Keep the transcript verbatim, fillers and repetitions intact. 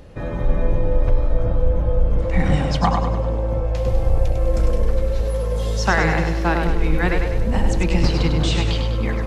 Apparently I was wrong. Sorry, I thought you'd be ready. That's because you didn't check your